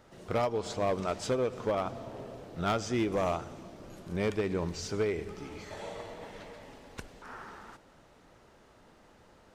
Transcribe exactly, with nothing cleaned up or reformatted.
pravoslavna crkva naziva nedeljom svetih.